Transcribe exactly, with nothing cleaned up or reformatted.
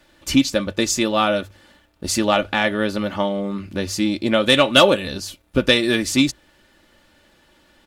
teach them, but they see a lot of they see a lot of agorism at home. They see, you know, they don't know what it is, but they, they see.